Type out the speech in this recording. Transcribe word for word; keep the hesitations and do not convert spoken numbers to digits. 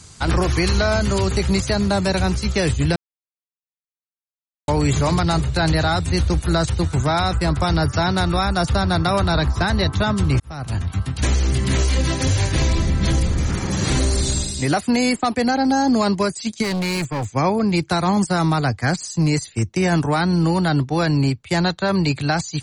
Andro Bella no teknisianina miaraka amintsika Jules. Ao izao manantitra ny arabe tompolazy topovavy ampanajana no anasananao anarak'izany hatramin'ny farany. Ny lafiny fampianarana no anboantsika ny vaovao ny taranja malagasy ny S V T androany no nanomboan'ny mpianatra amin'ny kilasy